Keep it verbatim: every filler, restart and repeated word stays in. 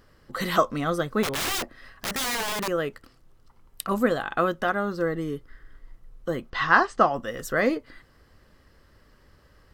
could help me. I was like, wait, what? I thought I was already, like, over that. I would, thought I was already, like, past all this, right?